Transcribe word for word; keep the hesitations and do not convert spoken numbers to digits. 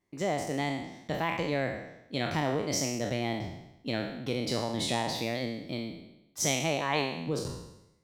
exist. And then the fact that you're, you know, kind of witnessing the band, you know, get into a whole new stratosphere and, and saying, hey, I was